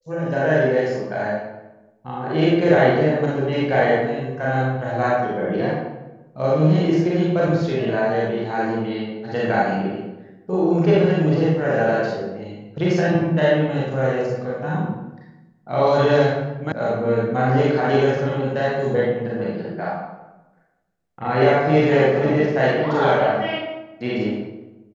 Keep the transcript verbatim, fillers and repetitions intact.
थोड़ा ज़्यादा रिलैक्स होता है। हाँ, एक राइटर मतलब एक गायक है, उनका नाम प्रहलाद त्रिपाठिया, और उन्हें इसके लिए पद्मश्री मिला है अभी हाल ही में भजन गाने के लिए। तो उनके भजन मुझे थोड़ा ज़्यादा अच्छे लगते हैं। फ्री टाइम टाइम में मैं थोड़ा यह सब करता हूँ। और मैं अब मान लीजिए खाली अगर समय मिलता है तो बैडमिंटन में खेलता हूँ। हाँ, या फिर थोड़ी देर साइकिल चलाता हूँ। जी जी।